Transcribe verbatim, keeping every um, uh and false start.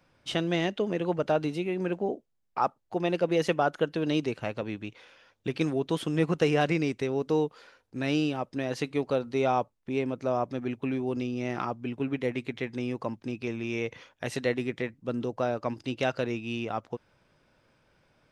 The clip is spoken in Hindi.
टेंशन में है तो मेरे को बता दीजिए, क्योंकि मेरे को आपको मैंने कभी ऐसे बात करते हुए नहीं देखा है कभी भी। लेकिन वो तो सुनने को तैयार ही नहीं थे, वो तो नहीं आपने ऐसे क्यों कर दिया, आप ये मतलब आप में बिल्कुल भी वो नहीं है, आप बिल्कुल भी डेडिकेटेड नहीं हो कंपनी के लिए, ऐसे डेडिकेटेड बंदों का कंपनी क्या करेगी आपको।